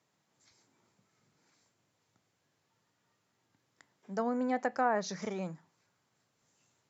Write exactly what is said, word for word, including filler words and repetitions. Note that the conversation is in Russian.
да у меня такая же хрень